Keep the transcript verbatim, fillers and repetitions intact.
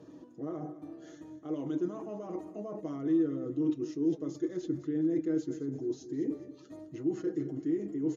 Voilà. Alors maintenant, on va, on va parler euh, d'autre chose parce qu'elle se plaignait qu'elle se fait ghoster. Je vous fais écouter et au